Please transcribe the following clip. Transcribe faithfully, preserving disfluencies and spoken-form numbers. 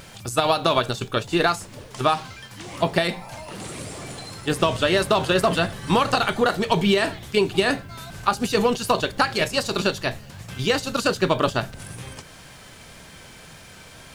załadować na szybkości. Raz, dwa, okej. Okay. Jest dobrze, jest dobrze, jest dobrze. Mortar akurat mnie obije, pięknie. Aż mi się włączy soczek. Tak jest, jeszcze troszeczkę. Jeszcze troszeczkę poproszę.